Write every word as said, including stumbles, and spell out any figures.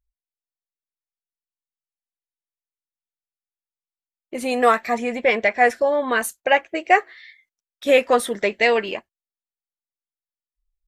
Sí, no, acá sí es diferente, acá es como más práctica que consulta y teoría.